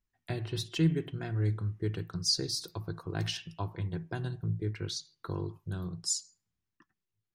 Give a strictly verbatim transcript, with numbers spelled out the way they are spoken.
A distributed memory computer consists of a collection of independent computers called nodes.